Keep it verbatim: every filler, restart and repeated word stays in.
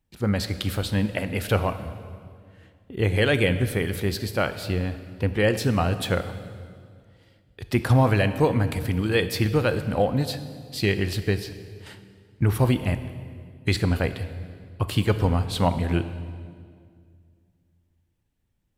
hvad man skal give for sådan en and efterhånden. Jeg kan heller ikke anbefale flæskesteg, siger jeg. Den bliver altid meget tør. Det kommer vel an på, om man kan finde ud af at tilberede den ordentligt, siger Elsebeth. Nu får vi and, hvisker Merete og kigger på mig, som om jeg lød.